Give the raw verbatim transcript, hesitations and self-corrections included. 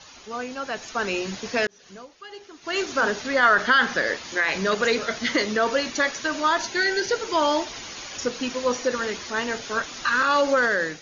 Well, you know, that's funny because nobody complains about a three-hour concert. Right. Nobody nobody checks their watch during the Super Bowl, so people will sit in a recliner for hours.